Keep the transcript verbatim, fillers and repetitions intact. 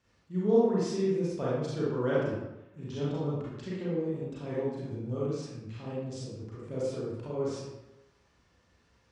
You will receive this by Mister Baretti, a gentleman particularly entitled to the notice and kindness of the professor of poesy.